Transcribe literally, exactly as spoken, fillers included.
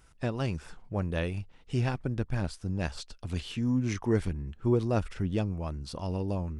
At length, one day, he happened to pass the nest of a huge griffin who had left her young ones all alone.